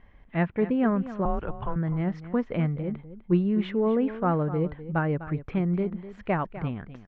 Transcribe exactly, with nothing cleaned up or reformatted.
After the onslaught upon the nest was ended, we usually followed it by a pretended scalp dance.